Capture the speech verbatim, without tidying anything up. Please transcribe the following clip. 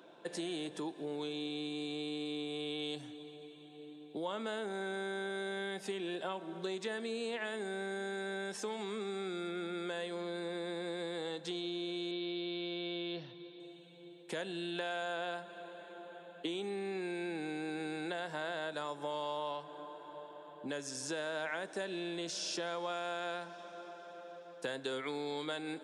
التي تؤويه ومن في الأرض جميعا ثم ينجيه كلا إنها لظى نزاعة للشوى تدعو من